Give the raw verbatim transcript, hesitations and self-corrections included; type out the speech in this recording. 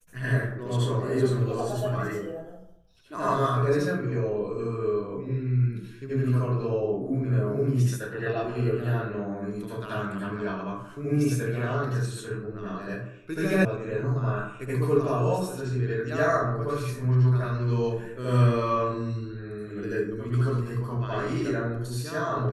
Eh, non lo so, ma io sono dello Cosa stesso farebbe parere. insieme? No, ma per esempio, eh, un- io mi ricordo un, un mister, perché là poi ogni anno, ogni tot anni cambiava, un mister che era anche assessore comunale, praticamente va a dire no, ma è colpa vostra se perdiamo, qua ci stiamo giocando, ehm, le- non mi ricordo che coppa era, non possiamo.